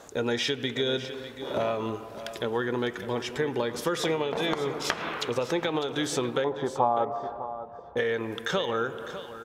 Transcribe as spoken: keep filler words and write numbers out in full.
and they should be good. Um, and we're going to make a bunch of pin blanks. First thing I'm going to do is I think I'm going to do some Banksy pods and color.